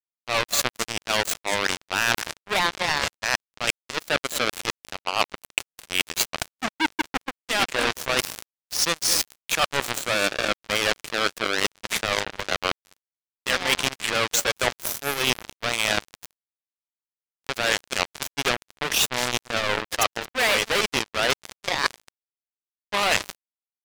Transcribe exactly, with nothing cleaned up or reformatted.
how somebody else already laughed. Yeah, yeah. That, like, this episode hit me a lot with me this time. Yeah. Because, like, since Chuckles is a, a made-up character in the show, whatever, they're making jokes that don't fully land. Because I, you know, we don't personally know Chuckles the way they do, right? Yeah. But